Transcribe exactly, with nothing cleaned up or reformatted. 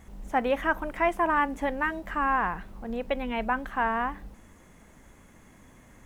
สวัสดีค่ะคนไข้สรานเชิญนั่งค่ะวันนี้เป็นยังไงบ้างคะ